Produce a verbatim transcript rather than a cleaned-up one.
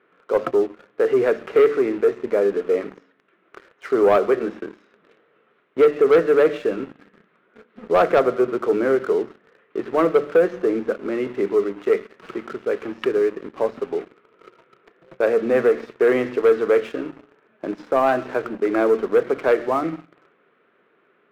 Gospel that he has carefully investigated events through eyewitnesses. Yet the resurrection, like other biblical miracles, is one of the first things that many people reject because they consider it impossible. They have never experienced a resurrection, and science hasn't been able to replicate one.